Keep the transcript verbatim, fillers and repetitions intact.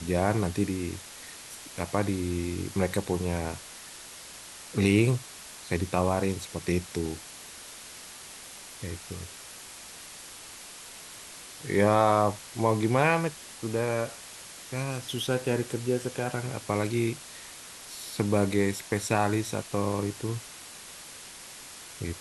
Jangan nanti di apa di mereka punya link saya ditawarin seperti itu. Ya itu. Ya mau gimana, sudah ya susah cari kerja sekarang, apalagi sebagai spesialis atau itu.